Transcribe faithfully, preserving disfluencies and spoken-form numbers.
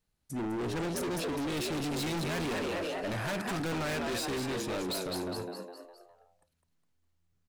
Yaşamak istediğin şekilde yaşayabileceğin her yer. Yani her türden hayat yaşayabiliyorsun abi İstanbul'da.